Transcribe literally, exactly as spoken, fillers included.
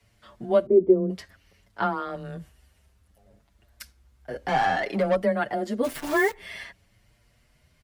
what they don't, um, uh, you know, what they're not eligible for.